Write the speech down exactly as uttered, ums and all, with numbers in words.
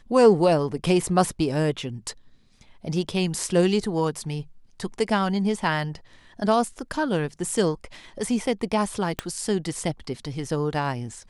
Well, well, the case must be urgent. And he came slowly towards me, took the gown in his hand, and asked the colour of the silk, as he said the gaslight was so deceptive to his old eyes.